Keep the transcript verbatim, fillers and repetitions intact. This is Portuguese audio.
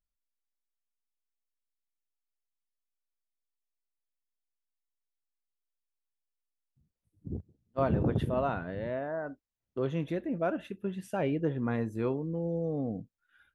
Olha, eu vou te falar, é... hoje em dia tem vários tipos de saídas, mas eu não.